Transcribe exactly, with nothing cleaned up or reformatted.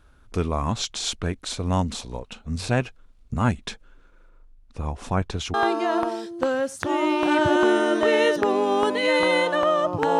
The last spake Sir Lancelot, and said, Knight, thou fightest fire, the sabre is born in a